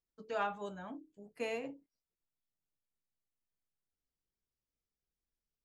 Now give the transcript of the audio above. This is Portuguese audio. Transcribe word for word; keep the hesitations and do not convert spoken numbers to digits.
do teu avô, não, porque